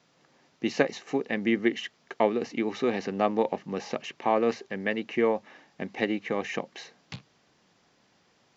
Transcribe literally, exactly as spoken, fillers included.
besides food and beverage outlets IT also has A number of massage parlours and manicure and pedicure shops